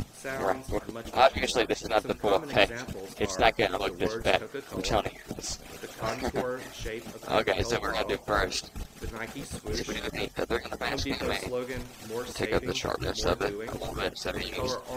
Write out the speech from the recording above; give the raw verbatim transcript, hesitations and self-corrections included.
sounds are much obviously this is not the full effect. It's not going to look this bad. I'm telling you this. The contour shape of okay, so we're going to do first. The Nike swoosh. So we need to paint the, the mask in the main. Take up the sharpness of it a little bit so that you